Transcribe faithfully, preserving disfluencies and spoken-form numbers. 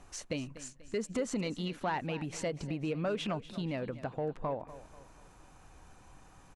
Sphinx. This dissonant E-flat may be said to be the emotional keynote of the whole poem.